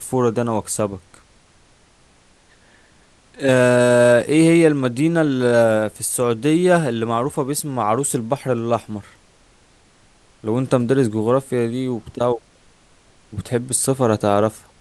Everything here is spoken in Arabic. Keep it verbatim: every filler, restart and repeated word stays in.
الفورة دي انا واكسبك. آه ايه هي المدينة اللي في السعودية اللي معروفة باسم عروس البحر الاحمر؟ لو انت مدرس جغرافيا دي وبتاع وبتحب السفر هتعرفها.